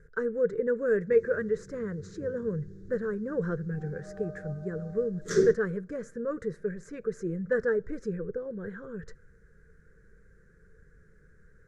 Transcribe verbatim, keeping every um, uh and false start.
I would, in a word, make her understand, she alone, that I know how the murderer escaped from the Yellow Room, that I have guessed the motives for her secrecy, and that I pity her with all my heart.